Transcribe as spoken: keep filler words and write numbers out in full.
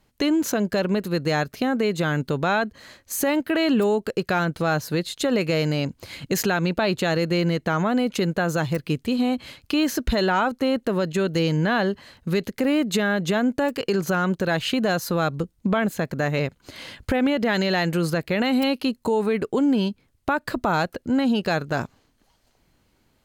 ਤਿੰਨ ਸੰਕਰਮਿਤ ਵਿਦਿਆਰਥੀਆਂ ਦੇ ਜਾਣ ਤੋਂ ਬਾਅਦ ਸੈਂਕੜੇ ਲੋਕ ਇਕਾਂਤਵਾਸ ਵਿੱਚ ਚਲੇ ਗਏ ਨੇ। ਇਸਲਾਮੀ ਭਾਈਚਾਰੇ ਦੇ ਨੇਤਾਵਾਂ ਨੇ ਚਿੰਤਾ ਜ਼ਾਹਿਰ ਕੀਤੀ ਹੈ ਕਿ ਇਸ ਫੈਲਾਅ 'ਤੇ ਤਵੱਜੋ ਦੇਣ ਨਾਲ ਵਿਤਕਰੇ ਜਾਂ ਜਨਤਕ ਇਲਜ਼ਾਮ ਤਰਾਸ਼ੀ ਦਾ ਸਬੱਬ ਬਣ ਸਕਦਾ ਹੈ। ਪ੍ਰੀਮੀਅਰ ਡੈਨੀਅਲ ਐਂਡਰੂਜ਼ ਦਾ ਕਹਿਣਾ ਹੈ ਕਿ ਕੋਵਿਡ ਉੱਨੀ ਪੱਖਪਾਤ ਨਹੀਂ ਕਰਦਾ।